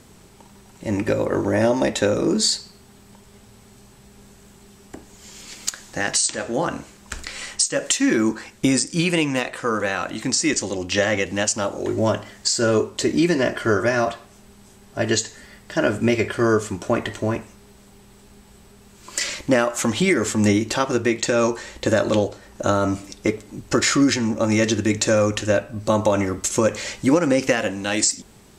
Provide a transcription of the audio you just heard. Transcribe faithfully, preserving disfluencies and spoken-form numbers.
and go around my toes. That's step one. Step two is evening that curve out. You can see it's a little jagged, and that's not what we want. So to even that curve out, I just kind of make a curve from point to point. Now from here, from the top of the big toe to that little um, protrusion on the edge of the big toe to that bump on your foot, you want to make that a nice